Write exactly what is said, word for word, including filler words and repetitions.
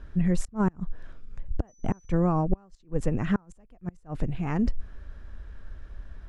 and her smile. But after all, while she was in the house, I kept myself in hand.